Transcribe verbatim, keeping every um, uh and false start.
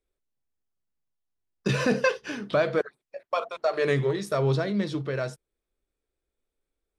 Vale, pero es parte también egoísta. Vos ahí me superaste.